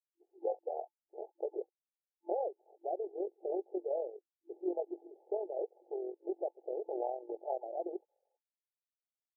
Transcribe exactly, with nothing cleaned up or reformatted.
Love that. Yeah, thank you. All right, that is it for today. If you would like to see show notes for this episode, along with all my others,